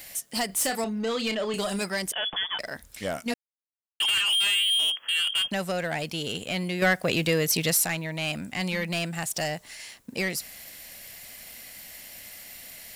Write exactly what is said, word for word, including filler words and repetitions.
had several million illegal immigrants there. Yeah. No, no voter I D. In New York, what you do is you just sign your name, and your name has to... Yours,